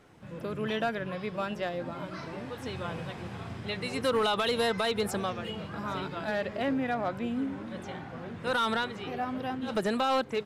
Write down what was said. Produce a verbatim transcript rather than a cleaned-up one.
तो रूले डागर ने भी बांध जाए बांध बिल्कुल सही बात है लेडी जी तो रूला वाली भाई बिन समा वाली हाँ और ए मेरा भाभी अच्छा तो राम राम जी राम राम भजन बाबा थे